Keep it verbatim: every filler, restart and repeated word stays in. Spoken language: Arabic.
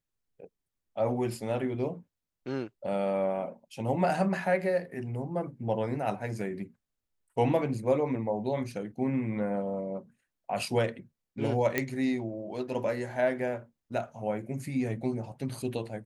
اول سيناريو ده. امم. آه عشان هم اهم حاجه ان هم متمرنين على حاجه زي دي. فهم بالنسبه لهم الموضوع مش هيكون آه عشوائي، اللي امم. هو اجري واضرب اي حاجه. لا، هو هيكون فيه هيكون حاطين خطط،